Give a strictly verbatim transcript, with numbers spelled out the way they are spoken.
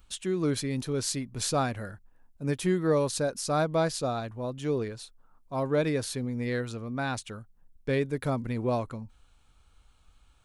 drew Lucy into a seat beside her, and the two girls sat side by side while Julius, already assuming the airs of a master, bade the company welcome.